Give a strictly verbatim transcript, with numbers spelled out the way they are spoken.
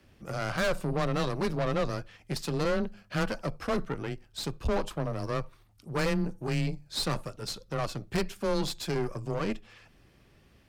uh, have for one another, with one another, is to learn how to appropriately support one another when we suffer. There's, there are some pitfalls to avoid.